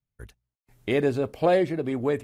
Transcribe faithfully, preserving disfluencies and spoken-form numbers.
It is a pleasure to be with